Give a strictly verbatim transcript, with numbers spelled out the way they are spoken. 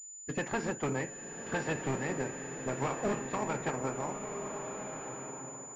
J'étais très étonné, très étonné de, d'avoir autant d'intervenants.